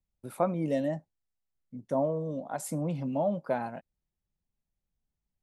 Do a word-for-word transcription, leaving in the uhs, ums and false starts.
família, né. Então, assim, um irmão, cara